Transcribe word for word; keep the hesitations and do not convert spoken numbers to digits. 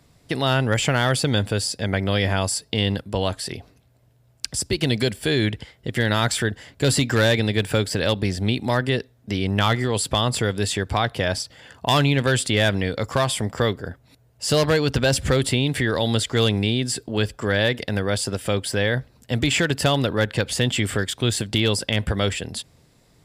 Line, Restaurant Iris in Memphis, and Magnolia House in Biloxi. Speaking of good food, if you're in Oxford, go see Greg and the good folks at L B's Meat Market, the inaugural sponsor of this year's podcast, on University Avenue, across from Kroger. Celebrate with the best protein for your Ole Miss grilling needs with Greg and the rest of the folks there. And be sure to tell them that Red Cup sent you for exclusive deals and promotions.